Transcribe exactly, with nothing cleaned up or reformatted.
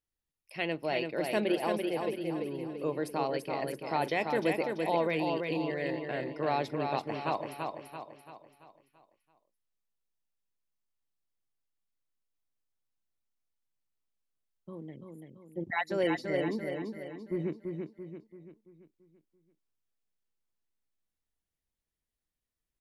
kind of like, kind of or like, somebody or else, somebody else who oversaw like it as a project, or was it already, already in your um, garage when you bought the house? Oh, nice. Oh, nice. Congratulations. Congratulations.